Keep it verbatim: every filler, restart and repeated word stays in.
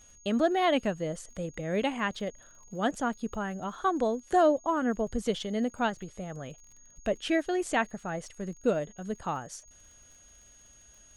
Emblematic of this, they buried a hatchet, once occupying a humble, though honorable position in the Crosby family, but cheerfully sacrificed for the good of the cause.